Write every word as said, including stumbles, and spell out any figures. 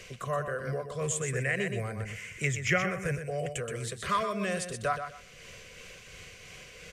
Carter more closely than anyone is Jonathan Alter. He's a columnist, a doc...